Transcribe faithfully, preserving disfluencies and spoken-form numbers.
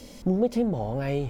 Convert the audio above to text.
มึงไม่ใช่หมอไง